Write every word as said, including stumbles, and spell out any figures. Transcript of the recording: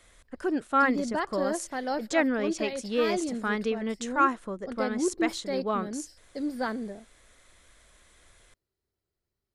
I couldn't find it, of course. It generally takes years to find even a trifle that one especially wants. Im Sande.